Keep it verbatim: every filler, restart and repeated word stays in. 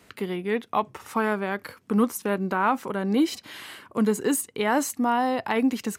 geregelt, ob Feuerwerk benutzt werden darf oder nicht. Und es ist erstmal eigentlich das